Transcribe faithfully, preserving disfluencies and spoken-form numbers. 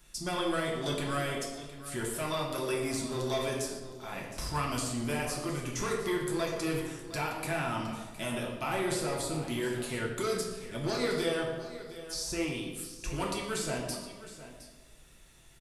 Smelling right, looking right. If you're a fella, the ladies will love it. I promise you that. So go to Detroit Beard Collective dot com and buy yourself some beard care goods. And while you're there, save twenty percent